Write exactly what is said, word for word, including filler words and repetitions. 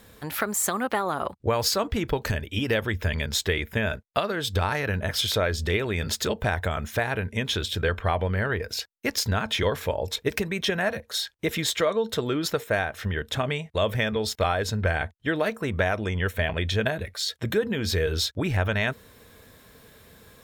And from Sonobello. While some people can eat everything and stay thin, others diet and exercise daily and still pack on fat and inches to their problem areas. It's not your fault. It can be genetics. If you struggle to lose the fat from your tummy, love handles, thighs, and back, you're likely battling your family genetics. The good news is we have an answer.